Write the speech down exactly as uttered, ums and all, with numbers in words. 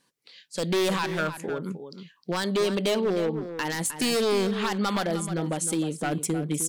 So they had her phone. One day me dey home and I still had my mother's number saved until this